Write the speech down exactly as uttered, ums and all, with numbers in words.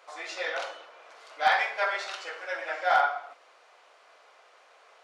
Srisailam planning commission చెప్పిన విధంగా